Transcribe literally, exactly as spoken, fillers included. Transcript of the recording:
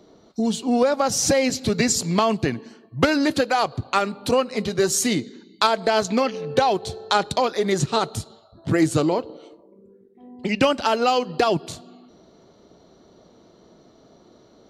Whoever says to this mountain, be lifted up and thrown into the sea, and does not doubt at all in his heart. Praise the Lord. You don't allow doubt.